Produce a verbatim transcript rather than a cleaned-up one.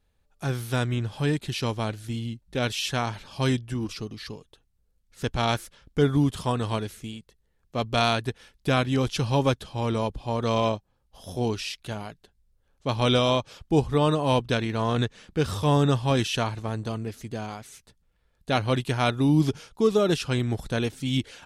از زمین‌های کشاورزی در شهرهای دور شروع شد. سپس به رودخانه‌ها رسید و بعد دریاچه‌ها و تالاب‌ها را خشک کرد و حالا بحران آب در ایران به خانه‌های شهروندان رسیده است. در حالی که هر روز گزارش‌های مختلفی